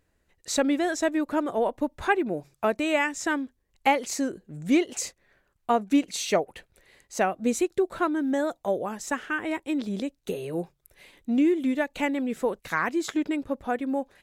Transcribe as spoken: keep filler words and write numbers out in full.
Som I ved, så er vi jo kommet over på Podimo, og det er som altid vildt og vildt sjovt. Så hvis ikke du er kommet med over, så har jeg en lille gave. Nye lytter kan nemlig få et gratis lytning på Podimo